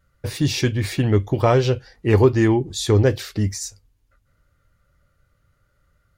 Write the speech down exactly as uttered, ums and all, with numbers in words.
L'affiche du film Courage et Rodéo sur Netflix.